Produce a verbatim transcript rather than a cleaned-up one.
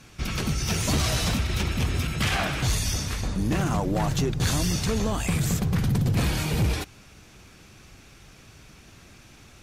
Now watch it come to life.